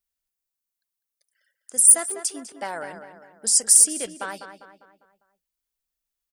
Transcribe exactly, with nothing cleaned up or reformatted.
The seventeenth Baron was succeeded by